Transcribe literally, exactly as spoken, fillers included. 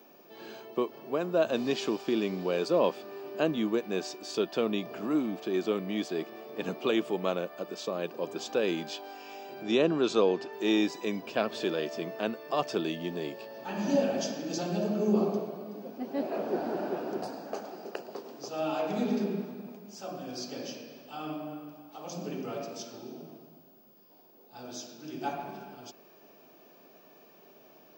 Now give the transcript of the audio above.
But when that initial feeling wears off, and you witness Sir Tony groove to his own music in a playful manner at the side of the stage, the end result is encapsulating and utterly unique. I'm here actually because I never grew up. So I'll give you a little something of a sketch. Um, I wasn't very bright at school. I was really backward. I was